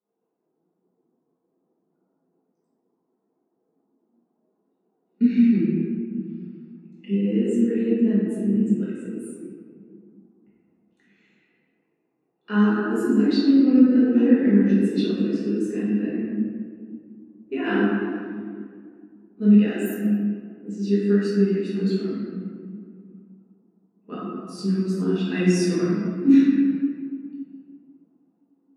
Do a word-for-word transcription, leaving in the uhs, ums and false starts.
It is pretty intense in these places. Uh, this is actually one of the better emergency shelters for this kind of thing. Yeah. Let me guess. This is your first major snowstorm. Well, snow slash ice storm.